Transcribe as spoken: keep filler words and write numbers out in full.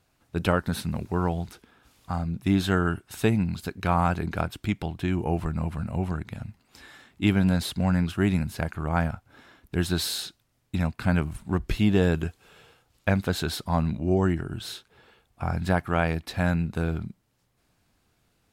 the darkness in the world. Um, these are things that God and God's people do over and over and over again. Even this morning's reading in Zechariah, there's this, you know, kind of repeated emphasis on warriors. Uh, in Zechariah ten, the